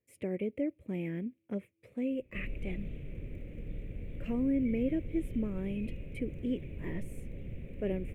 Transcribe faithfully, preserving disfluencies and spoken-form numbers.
started their plan of play actin'. Colin made up his mind to eat less, but unfortunately,